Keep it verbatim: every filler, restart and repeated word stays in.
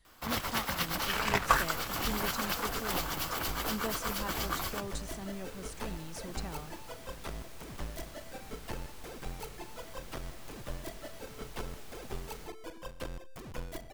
Not partly, as he had said, had been written beforehand, and thus he had but to go to Samuel Pastrini's hotel.